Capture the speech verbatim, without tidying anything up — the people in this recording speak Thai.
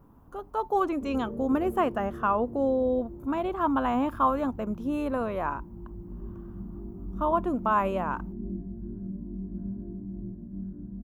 ก็ก็กูจริงๆอ่ะกูไม่ได้ใส่ใจเขากูไม่ได้ทำอะไรให้เขาอย่างเต็มที่เลยอ่ะเขาก็ถึงไปอ่ะ